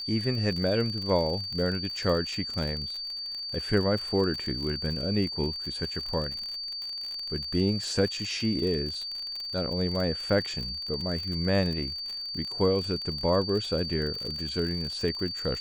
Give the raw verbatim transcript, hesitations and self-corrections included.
Even had Madame Duval merited the charge she claims, I fear my fortitude would have been unequal to such a parting. But being such as she is, not only my affection, but my humanity recoils at the barbarous idea of deserting the sacred trust